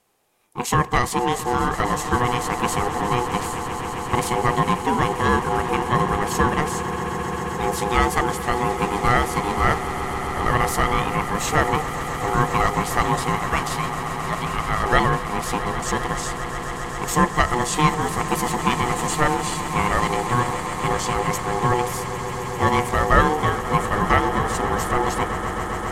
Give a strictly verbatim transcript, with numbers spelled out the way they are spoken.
Oferta asimismo a los jóvenes a que se documenten, presentando directamente el ejemplo de las obras, enseñanza mostrando integridad, seriedad, palabra sana y responsable, algo que atestamos en el avance, la dignidad de valor creciendo en nosotros. Exhorta a los siervos a que se someten a sus amos, que agraden en todo y no sean respondores, no defraudando, defraudando, son los